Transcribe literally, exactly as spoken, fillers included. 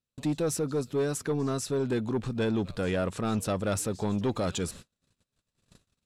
Tită să găzduiască un astfel de grup de luptă, iar Franța vrea să conducă acest